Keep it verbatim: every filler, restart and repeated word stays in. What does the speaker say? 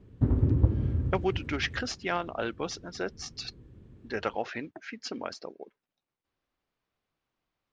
Er wurde durch Christijan Albers ersetzt, der daraufhin Vizemeister wurde.